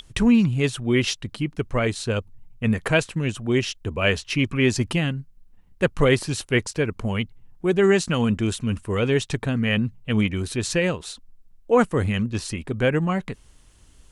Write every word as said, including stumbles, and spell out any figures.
Between his wish to keep the price up and the customer's wish to buy as cheaply as he can, the price is fixed at a point where there is no inducement for others to come in and reduce their sales, or for him to seek a better market.